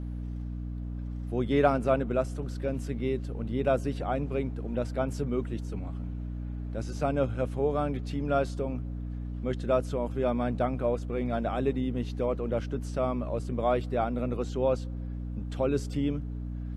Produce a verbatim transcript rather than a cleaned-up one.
wo jeder an seine Belastungsgrenze geht und jeder sich einbringt, um das Ganze möglich zu machen. Das ist eine hervorragende Teamleistung. Ich möchte dazu auch wieder meinen Dank ausbringen an alle, die mich dort unterstützt haben aus dem Bereich der anderen Ressorts. Ein tolles Team.